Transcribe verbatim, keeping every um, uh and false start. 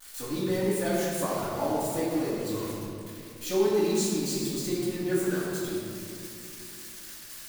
So he manufactured fire, all the fake labels on them, showing that each species was taking a different altitude.